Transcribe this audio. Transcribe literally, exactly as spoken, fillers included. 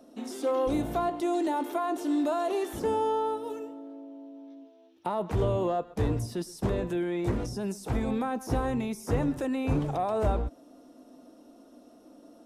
So if I do not find somebody soon, I'll blow up into smithereens and spew my tiny symphony all up